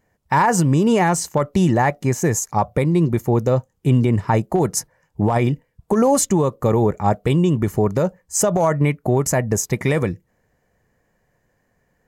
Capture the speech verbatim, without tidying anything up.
As many as forty lakh cases are pending before the Indian High Courts, while close to a crore are pending before the subordinate courts at district level.